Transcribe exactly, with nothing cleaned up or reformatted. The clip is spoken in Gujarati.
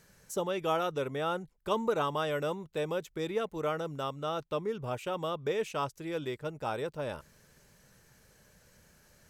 સમયગાળા દરમિયાન કંબ રામાયણમ તેમજ પેરિયા પુરાણમ નામના તમિલ ભાષામાં બે શાસ્ત્રીય લેખન કાર્ય થયાં.